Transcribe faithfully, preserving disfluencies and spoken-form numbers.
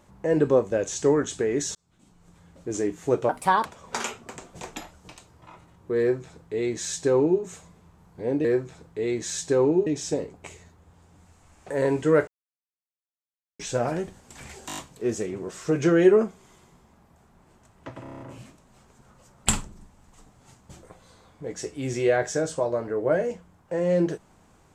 And above that storage space is a flip up top with a stove and with a stove, a sink. And direct side is a refrigerator, makes it easy access while underway, and